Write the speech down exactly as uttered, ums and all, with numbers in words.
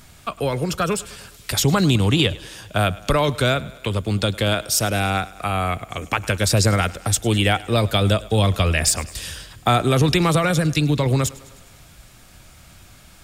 o alguns casos que sumen minoria, però que tot apunta que serà el pacte que s'ha generat, escollirà l'alcalde o alcaldessa. Les últimes hores hem tingut algunes